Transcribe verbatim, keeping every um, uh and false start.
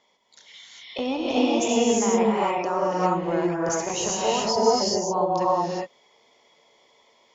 In a cinematic breakdown number, the Special Forces won the